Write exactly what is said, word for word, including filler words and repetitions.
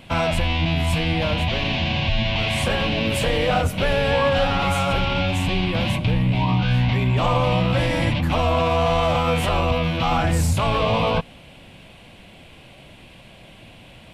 Since he has been, since he has been, since he has been the only cause of my sorrow.